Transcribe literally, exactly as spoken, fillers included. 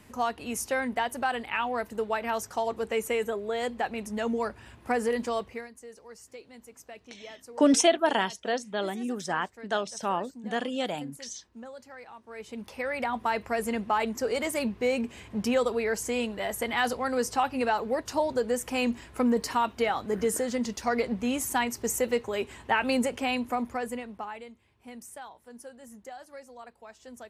O'clock Eastern. That's about an hour after the White House called what they say is a lid. That means no more presidential appearances or statements expected yet. So conserva rastres de l'enllosat del sol de rierencs. Military operation carried out by President Biden. So it is a big deal that we are seeing this. And as Orrin was talking about, we're told that this came from the top down. The decision to target these sites specifically. That means it came from President Biden himself. And so this does raise a lot of questions like